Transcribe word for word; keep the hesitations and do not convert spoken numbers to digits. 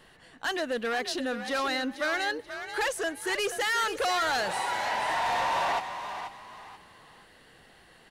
Under the direction of Joanne Fernan, Crescent City Sound Chorus.